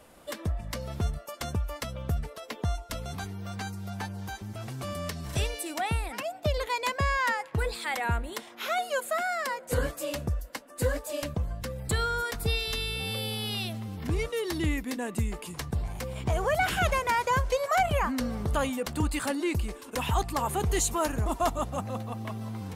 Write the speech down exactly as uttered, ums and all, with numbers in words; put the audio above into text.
انتي وين؟ عندي الغنمات. والحرامي؟ هيو فات. توتي توتي توتي. مين اللي بناديكي؟ ولا حدا نادى بالمرة. طيب توتي خليكي، رح اطلع فتش برا.